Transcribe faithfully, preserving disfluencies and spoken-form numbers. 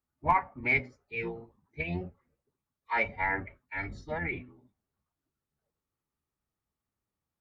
What makes you think I had answered you?